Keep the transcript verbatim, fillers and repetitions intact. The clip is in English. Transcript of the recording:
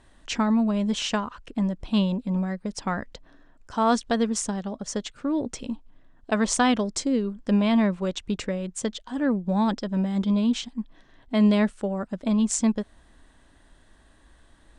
charm away the shock and the pain in Margaret's heart, caused by the recital of such cruelty, a recital, too, the manner of which betrayed such utter want of imagination, and therefore of any sympathy.